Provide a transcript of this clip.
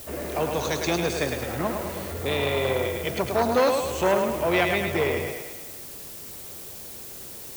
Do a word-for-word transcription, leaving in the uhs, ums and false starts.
autogestión de centros, ¿no? Eh, estos fondos son, obviamente,